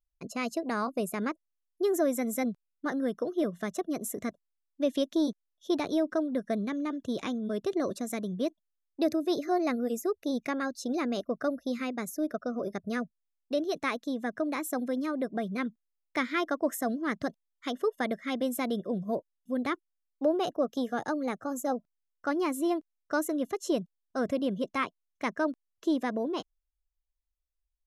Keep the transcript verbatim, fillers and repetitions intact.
bạn trai trước đó về ra mắt. Nhưng rồi dần dần, mọi người cũng hiểu và chấp nhận sự thật. Về phía Kỳ, khi đã yêu Công được gần năm năm thì anh mới tiết lộ cho gia đình biết. Điều thú vị hơn là người giúp Kỳ come out chính là mẹ của Công khi hai bà xui có cơ hội gặp nhau. Đến hiện tại Kỳ và Công đã sống với nhau được bảy năm. Cả hai có cuộc sống hòa thuận, hạnh phúc và được hai bên gia đình ủng hộ, vun đắp. Bố mẹ của Kỳ gọi ông là con dâu, có nhà riêng, có sự nghiệp phát triển. Ở thời điểm hiện tại, cả Công, Kỳ và bố mẹ